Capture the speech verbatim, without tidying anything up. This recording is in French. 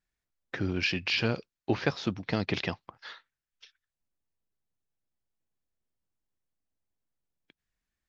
que j'ai déjà offert ce bouquin à quelqu'un.